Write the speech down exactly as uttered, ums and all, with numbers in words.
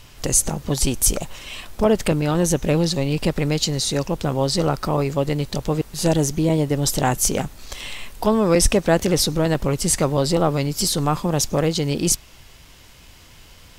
Testa opozicije. Pored kamiona za prevoz vojnika primećene su i oklopna vozila kao i vodeni topovi za razbijanje demonstracija. Konvoj vojske pratile su brojna policijska vozila, vojnici su mahom raspoređeni ispred